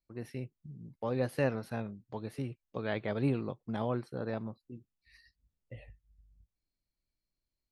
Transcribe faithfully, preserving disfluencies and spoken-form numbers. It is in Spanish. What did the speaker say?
porque sí, podría ser, o sea, porque sí, porque hay que abrirlo, una bolsa, digamos, sí.